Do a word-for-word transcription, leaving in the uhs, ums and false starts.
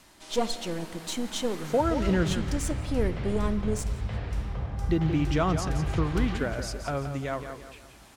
Gesture at the two children. Forum Internet disappeared beyond Miss B. Johnson for redress of the outrage.